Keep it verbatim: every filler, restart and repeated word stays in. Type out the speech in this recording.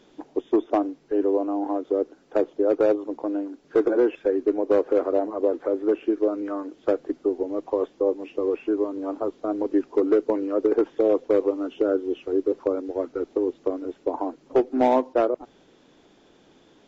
خصوصا پیروان اون حضرت تسلیت عرض میکنیم. پدر شهید مدافع حرم ابوالفضل شیروانیان، سرتیپ دوم پاسدار مجتبی شیروانیان هستند، مدیر کل بنیاد حفظ آثار و نشر ارزش‌های دفاع مقدس استان اصفهان. خب ما در